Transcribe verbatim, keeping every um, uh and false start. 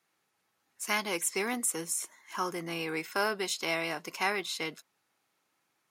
Santa Experiences, held in a refurbished area of the carriage shed.